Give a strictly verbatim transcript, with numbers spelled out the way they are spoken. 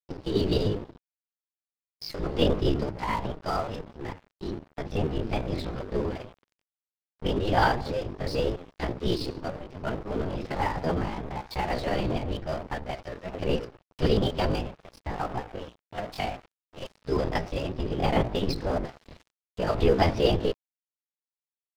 T V sono venti totali Covid, ma i pazienti infetti sono due. Quindi oggi, così anticipo, perché qualcuno mi farà la domanda, c'ha ragione il mio amico Alberto Zaccari, clinicamente sta roba qui, non c'è. Due pazienti, vi garantisco che ho più pazienti